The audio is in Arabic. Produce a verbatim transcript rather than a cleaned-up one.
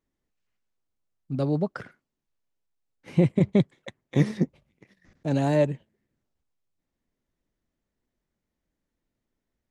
ده ابو بكر. انا عارف.